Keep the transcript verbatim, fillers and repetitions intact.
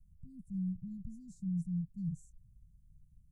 Therefore, my position is like this.